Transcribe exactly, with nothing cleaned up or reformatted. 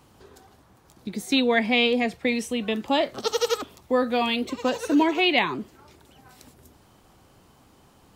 You can see where hay has previously been put. We're going to put some more hay down.